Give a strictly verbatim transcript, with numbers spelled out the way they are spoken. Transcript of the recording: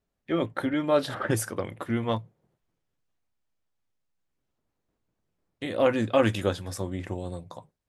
今車じゃないですか、多分車。え、ある、ある気がします、帯広はなんか。